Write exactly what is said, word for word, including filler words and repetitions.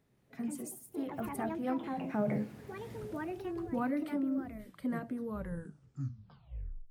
Consistency of tapioca powder. Water, can, water, water can, cannot be water. Cannot be water.